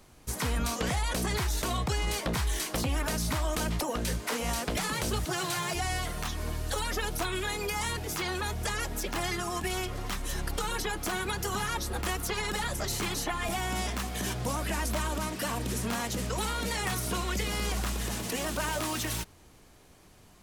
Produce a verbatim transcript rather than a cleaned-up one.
Стянул это лишь чтобы тебя снова топит. Ты опять выплываешь. Кто же там на небе сильно так тебя любит? Кто же там отважно так тебя защищает? Бог раздал вам карты, значит он и рассудит. Ты получишь